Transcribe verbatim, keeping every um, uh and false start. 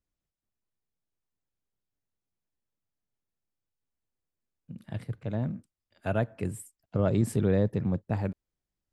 آخر كلام. أركز رئيس الولايات المتحدة